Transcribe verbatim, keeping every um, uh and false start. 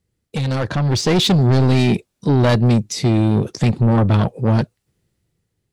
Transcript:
And our conversation really led me to think more about what